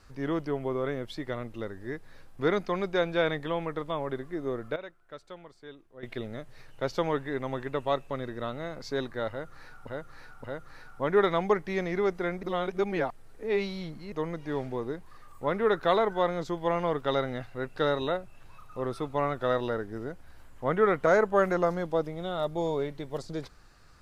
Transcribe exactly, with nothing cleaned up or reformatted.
இருபத்தி ஒம்பது வரையும் எஃப்சி கரண்ட்டில் இருக்குது. வெறும் தொண்ணூற்றி அஞ்சாயிரம் கிலோமீட்டர் தான் ஓடி இருக்குது. இது ஒரு டைரக்ட் கஸ்டமர் சேல் வெஹிக்கிளுங்க. கஸ்டமருக்கு நம்மக்கிட்ட பார்க் பண்ணியிருக்கிறாங்க சேலுக்காக. வண்டியோட நம்பர் டிஎன் இருபத்தி ரெண்டு நாலு ஏஇ தொண்ணூற்றி ஒம்பது. வண்டியோட கலர் பாருங்கள், சூப்பரான ஒரு கலருங்க. ரெட் கலரில் ஒரு சூப்பரான கலரில் இருக்குது. வண்டியோட டயர் பாயிண்ட் எல்லாமே பார்த்தீங்கன்னா அபோவ் எயிட்டி பர்சன்டேஜ்